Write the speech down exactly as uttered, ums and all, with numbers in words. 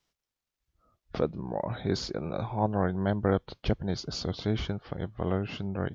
Furthermore, he is an honorary member of the Japanese Association for Evolutionary